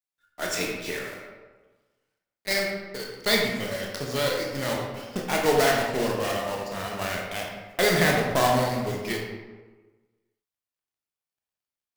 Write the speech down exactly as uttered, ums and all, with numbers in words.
are taken care of. And thank you for that, because, uh, you know, I go back and forth about it all the time. I, I, I didn't have a problem with getting